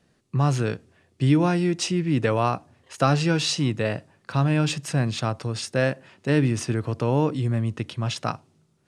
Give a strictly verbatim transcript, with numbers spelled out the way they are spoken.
まず ビーワイユー ティーブイ ではスタジオ C でカメオ出演者としてデビューすることを夢見てきました。